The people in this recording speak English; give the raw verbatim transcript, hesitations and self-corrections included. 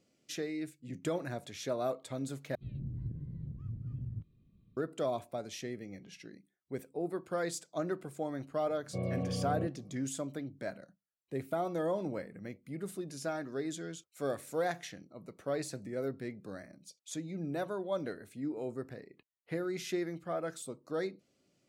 Shave, you don't have to shell out tons of cash. Ripped off by the shaving industry with overpriced, underperforming products and decided to do something better. They found their own way to make beautifully designed razors for a fraction of the price of the other big brands, so you never wonder if you overpaid. Harry's shaving products look great,